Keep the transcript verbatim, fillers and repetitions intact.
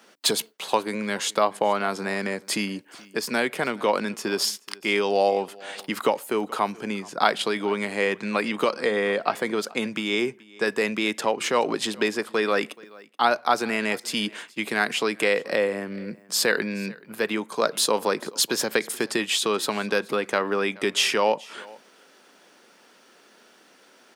just plugging their stuff on as an N F T. It's now kind of gotten into the scale of you've got full companies actually going ahead, and like you've got uh, I think it was N B A, the, the N B A Top Shot, which is basically like as an N F T you can actually get um, certain video clips of like specific footage. So if someone did like a really good shot,